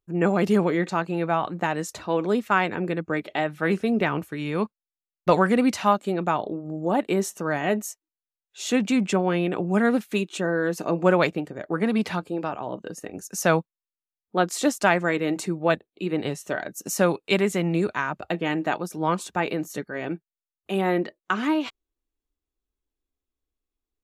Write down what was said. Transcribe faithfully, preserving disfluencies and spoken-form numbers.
no idea what you're talking about, that is totally fine. I'm going to break everything down for you. But we're going to be talking about what is Threads, should you join, what are the features, what do I think of it? We're going to be talking about all of those things. So let's just dive right into what even is Threads. So it is a new app, again, that was launched by Instagram. And I